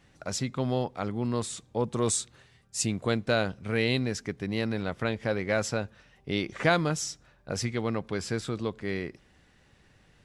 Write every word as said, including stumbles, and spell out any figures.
así como algunos otros cincuenta rehenes que tenían en la Franja de Gaza eh, Hamas. Así que bueno, pues eso es lo que